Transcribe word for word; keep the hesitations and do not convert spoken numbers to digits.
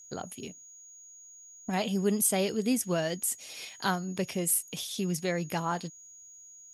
love you. Right? He wouldn't say it with his words um, because he was very guarded.